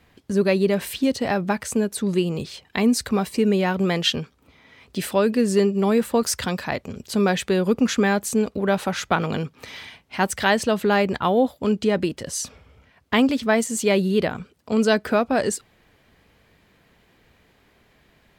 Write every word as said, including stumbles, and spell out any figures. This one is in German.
Sogar jeder vierte Erwachsene zu wenig. eins Komma vier Milliarden Menschen. Die Folge sind neue Volkskrankheiten, zum Beispiel Rückenschmerzen oder Verspannungen. Herz-Kreislauf-Leiden auch und Diabetes. Eigentlich weiß es ja jeder. Unser Körper ist